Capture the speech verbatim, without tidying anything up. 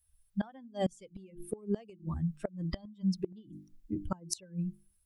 "Not unless it be a four-legged one from the dungeons beneath," replied Surrey.